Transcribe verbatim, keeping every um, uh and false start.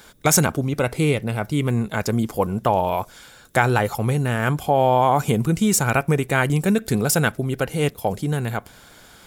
ลักษณะภูมิประเทศนะครับที่มันอาจจะมีผลต่อการไหลของแม่น้ำพอเห็นพื้นที่สหรัฐอเมริกายินก็นึกถึงลักษณะภูมิประเทศของที่นั่นนะครับ